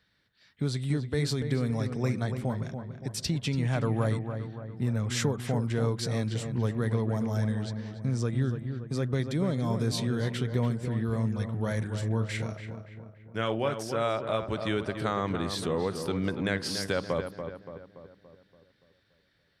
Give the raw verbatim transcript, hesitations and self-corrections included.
He was like, you're basically doing like late night format. It's teaching you how to write, you know, short form jokes and just like regular one-liners. And he's like, you're, he's like, by doing all this, you're actually going through your own like writer's workshop. Now, what's uh, up with you at the Comedy Store? What's the next step up?